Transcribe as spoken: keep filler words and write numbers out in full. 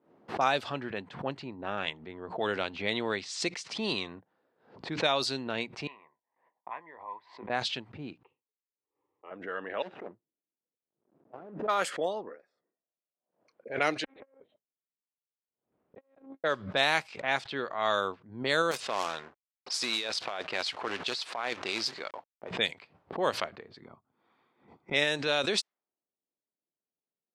five hundred twenty-nine, being recorded on January sixteenth, two thousand nineteen. I'm your host, Sebastian Peak. I'm Jeremy Hellstrom. I'm Josh Walrath. And I'm Jim. We are back after our marathon C E S podcast recorded just five days ago, I think. Four or five days ago. And uh, there's